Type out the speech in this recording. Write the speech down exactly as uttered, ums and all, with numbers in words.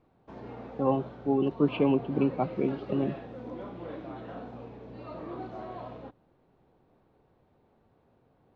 Então, tipo, não curtia muito brincar com eles também.